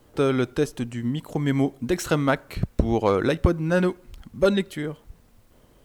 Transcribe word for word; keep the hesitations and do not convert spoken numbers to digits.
le test du micro-mémo d'Extreme Mac pour l'iPod Nano. Bonne lecture.